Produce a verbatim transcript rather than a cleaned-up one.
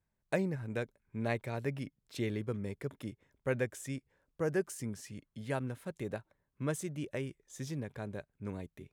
ꯑꯩꯅ ꯍꯟꯗꯛ ꯅꯥꯏꯀꯥꯗꯒꯤ ꯆꯦꯜꯂꯤꯕ ꯃꯦꯀꯞꯀꯤ ꯄ꯭ꯔꯗꯛꯁꯤ ꯄ꯭ꯔꯗꯛꯁꯤꯡꯁꯤ ꯌꯥꯝꯅ ꯐꯠꯇꯦꯗꯥ, ꯃꯁꯤꯗꯤ ꯑꯩ ꯁꯤꯖꯤꯟꯅꯀꯥꯟꯗ ꯅꯨꯡꯉꯥꯏꯇꯦ꯫